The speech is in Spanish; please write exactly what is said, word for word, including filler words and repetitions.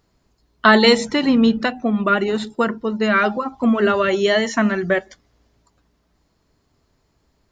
Al este limita con varios cuerpos de agua como la bahía de San Alberto.